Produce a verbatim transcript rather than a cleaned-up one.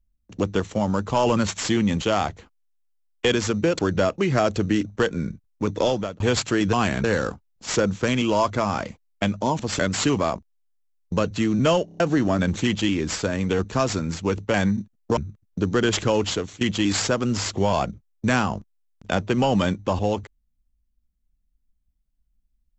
with their former colonists' Union Jack. "It is a bit weird that we had to beat Britain, with all that history there," said Fanny Lokai, an officer in Suva. "But you know everyone in Fiji is saying they're cousins with Ben Rudd, the British coach of Fiji's Sevens squad, now. At the moment the whole